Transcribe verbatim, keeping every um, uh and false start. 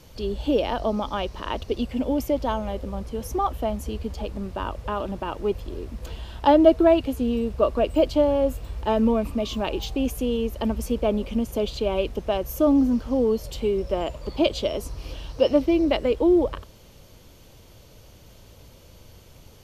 here on my iPad, but you can also download them onto your smartphone so you can take them about out and about with you. Um, they're great because you've got great pictures, um, more information about each species, and obviously then you can associate the birds' songs and calls to the, the pictures. But the thing that they all